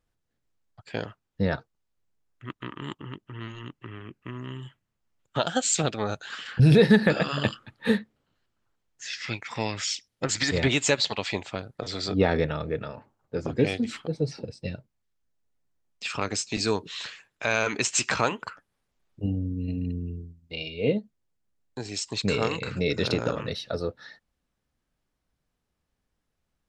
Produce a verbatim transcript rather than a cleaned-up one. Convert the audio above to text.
Okay. Ja. Mm, mm, mm, mm, mm, mm. Was? Warte mal. Ah, sie springt raus. Also sie Ja. begeht Selbstmord auf jeden Fall. Also so, Ja, genau, genau. Das, das okay, die, ist, Fra das ist fest, ja. die Frage ist, wieso? Ähm, ist sie krank? Mm, Nee. Sie ist nicht Nee, krank. nee, das steht da auch Ähm, nicht. Also,